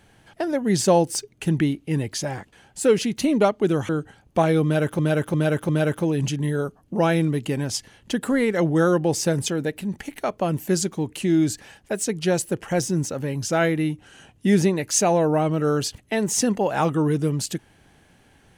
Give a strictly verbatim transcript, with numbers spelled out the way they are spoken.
and the results can be inexact. So she teamed up with her biomedical, medical, medical, medical engineer, Ryan McGinnis, to create a wearable sensor that can pick up on physical cues that suggest the presence of anxiety, using accelerometers and simple algorithms to